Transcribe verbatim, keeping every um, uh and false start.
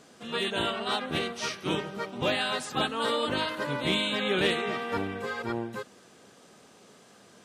My na lavičku, moja s panou na chvíli.